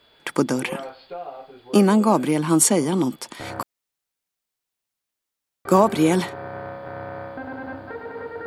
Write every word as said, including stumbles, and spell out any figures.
på dörren. Innan Gabriel hann säga något. Gabriel!